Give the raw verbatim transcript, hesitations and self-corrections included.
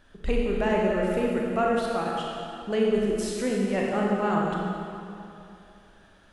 paper bag of her favorite butterscotch lay with its string yet unwound.